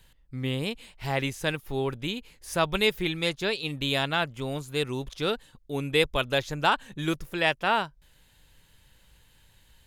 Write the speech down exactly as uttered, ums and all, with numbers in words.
में Harrison Ford दी सभनें फिल्में च इंडियाना जोन्स दे रूप च उं'दे प्रदर्शन दा लुत्फ लैता।